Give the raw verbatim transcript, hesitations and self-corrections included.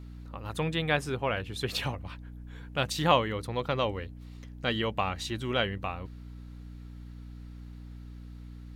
好，那中间应该是后来去睡觉了吧？那七号有从头看到尾，那也有把协助赖云把